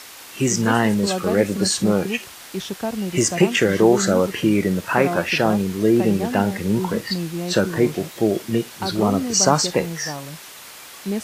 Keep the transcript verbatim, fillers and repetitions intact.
His name is forever besmirched. His picture had also appeared in the paper showing him leaving the Duncan inquest, so people thought Mick was one of the suspects.